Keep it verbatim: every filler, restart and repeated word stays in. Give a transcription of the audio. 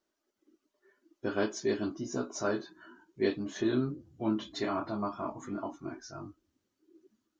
Bereits während dieser Zeit werden Film- und Theatermacher auf ihn aufmerksam.